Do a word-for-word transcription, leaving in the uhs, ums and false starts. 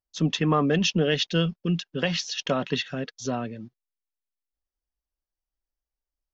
zum Thema Menschenrechte und Rechtsstaatlichkeit sagen.